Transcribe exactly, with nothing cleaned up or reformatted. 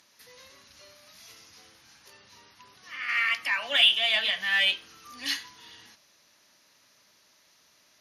啊，狗嚟嘅有人係。